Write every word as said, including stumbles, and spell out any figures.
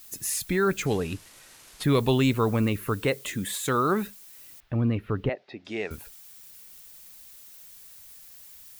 spiritually to a believer when they forget to serve and when they forget to give.